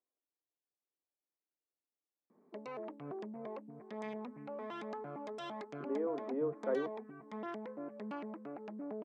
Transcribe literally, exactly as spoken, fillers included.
Meu Deus, caiu.